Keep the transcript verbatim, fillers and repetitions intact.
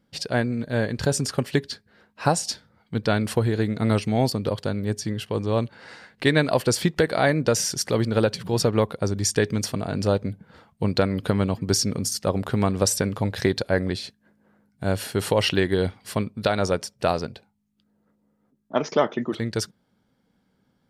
einen äh, Interessenskonflikt hast mit deinen vorherigen Engagements und auch deinen jetzigen Sponsoren, gehen dann auf das Feedback ein. Das ist, glaube ich, ein relativ großer Block, also die Statements von allen Seiten. Und dann können wir noch ein bisschen uns darum kümmern, was denn konkret eigentlich äh, für Vorschläge von deinerseits da sind. Alles klar, klingt gut. Klingt das